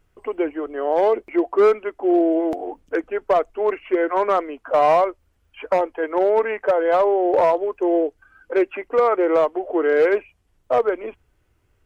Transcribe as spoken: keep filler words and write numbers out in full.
de juniori, jucând cu echipa turcie în non amical, și antrenorii care au, au avut o reciclare la București, a venit